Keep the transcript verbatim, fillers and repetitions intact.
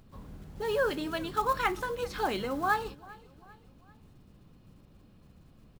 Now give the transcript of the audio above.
แล้วอยู่ดีวันนี้เขาก็แคนเซิลเฉยเลยเว้ย